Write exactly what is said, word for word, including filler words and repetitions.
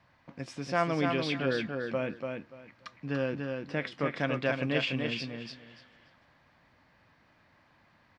It's the sound, it's the that, we sound that we just heard, but, but the, the textbook, textbook kind of definition, definition is, is